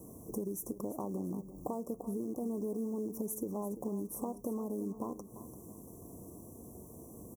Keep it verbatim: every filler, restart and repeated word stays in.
turistică a lumii. Cu alte cuvinte, ne dorim un festival cu un foarte mare impact